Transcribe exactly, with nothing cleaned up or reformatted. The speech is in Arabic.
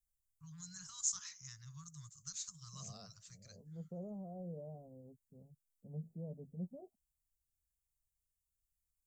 رغم ان هو صح يعني، برضه ما تقدرش تغلطه آه، على فكرة. بصراحة أيوة يعني، بس نمشيها بس نمشي.